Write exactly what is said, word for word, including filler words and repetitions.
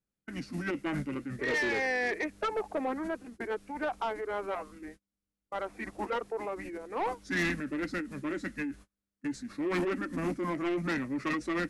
ni subió tanto la temperatura. Eh, estamos como en una temperatura agradable para circular por la vida, ¿no? Sí, me parece, me parece que, que si yo igual me, me gustan los grados menos, vos ya lo sabés,